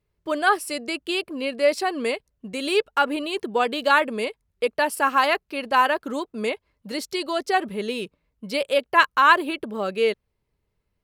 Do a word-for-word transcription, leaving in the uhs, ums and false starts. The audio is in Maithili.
पुनः सिद्दीकीक निर्देशनमे दिलीप अभिनीत बॉडीगार्डमे एकटा सहायक किरदारक रूपमे दृष्टिगोचर भेलीह, जे एकटा आर हिट भऽ गेल।